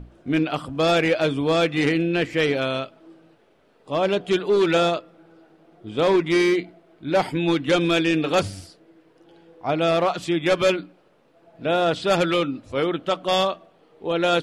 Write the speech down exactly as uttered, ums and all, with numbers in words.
من أخبار أزواجهن شيئا. قالت الأولى: زوجي لحم جمل غث على رأس جبل لا سهل فيرتقى ولا